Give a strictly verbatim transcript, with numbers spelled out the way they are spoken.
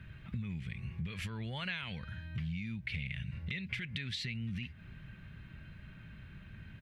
moving, but for one hour, you can. Introducing the